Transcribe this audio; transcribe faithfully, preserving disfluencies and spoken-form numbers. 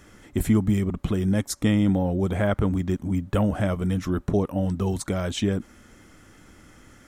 if he'll be able to play next game or what happened. We did we don't have an injury report on those guys yet.